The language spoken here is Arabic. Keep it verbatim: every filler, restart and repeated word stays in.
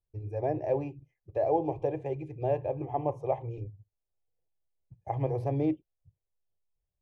من زمان قوي. انت اول محترف هيجي في دماغك قبل محمد صلاح مين؟ احمد حسام ميدو.